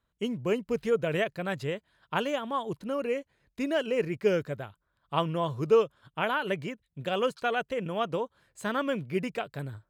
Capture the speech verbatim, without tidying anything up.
ᱤᱧ ᱵᱟᱹᱧ ᱯᱟᱹᱛᱭᱟᱹᱣ ᱫᱟᱲᱮᱭᱟᱜ ᱠᱟᱱᱟ ᱡᱮ ᱟᱞᱮ ᱟᱢᱟᱜ ᱩᱛᱱᱟᱹᱣ ᱨᱮ ᱛᱤᱱᱟᱹᱜ ᱞᱮ ᱨᱤᱠᱟᱹ ᱟᱠᱟᱫᱟ ᱾ ᱟᱢ ᱱᱚᱶᱟ ᱦᱩᱫᱟᱹ ᱟᱲᱟᱜ ᱞᱟᱹᱜᱤᱫ ᱜᱟᱞᱚᱪ ᱛᱟᱞᱟᱛᱮ ᱱᱚᱶᱟ ᱫᱚ ᱥᱟᱱᱟᱢᱮᱢ ᱜᱤᱰᱤ ᱠᱟᱜ ᱠᱟᱱᱟ ᱾